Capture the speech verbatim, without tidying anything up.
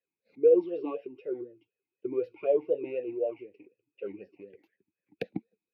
Mills was often termed the most powerful man in Washington during his tenure.